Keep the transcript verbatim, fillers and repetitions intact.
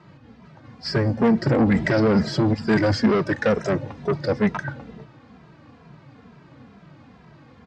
Se encuentra ubicado al sur de la ciudad de Cartago, Costa Rica.